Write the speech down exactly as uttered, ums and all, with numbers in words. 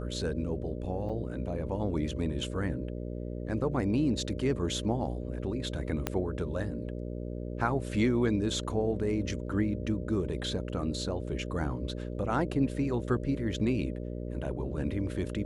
said Noble Paul, and I have always been his friend. And though my means to give are small, at least I can afford to lend. How few in this cold age of greed do good except on selfish grounds, but I can feel for Peter's need, and I will lend him fifty